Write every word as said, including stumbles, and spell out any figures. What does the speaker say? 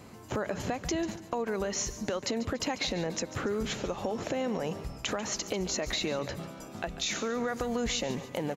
For effective, odorless, built-in protection that's approved for the whole family, trust Insect Shield, a true revolution in the